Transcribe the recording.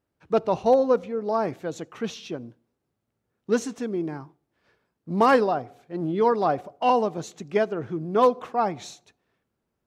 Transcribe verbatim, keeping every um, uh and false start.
but the whole of your life as a Christian. Listen to me now. My life and your life, all of us together who know Christ,